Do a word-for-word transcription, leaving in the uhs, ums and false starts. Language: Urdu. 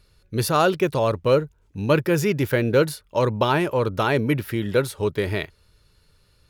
مثال کے طور پر، مرکزی ڈیفینڈرز اور بائیں اور دائیں مڈ فیلڈرز ہوتے ہیں۔